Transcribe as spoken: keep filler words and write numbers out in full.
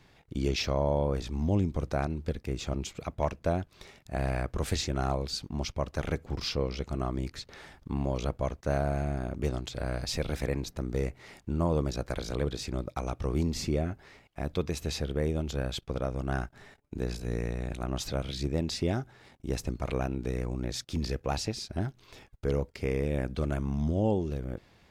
I això és molt important perquè això ens aporta eh, professionals, ens porta recursos econòmics, ens aporta bé, doncs, eh, ser referents també no només a Terres de l'Ebre sinó a la província. Eh, tot aquest servei doncs, es podrà donar des de la nostra residència, ja estem parlant d'unes quinze places, eh, però que dona molt de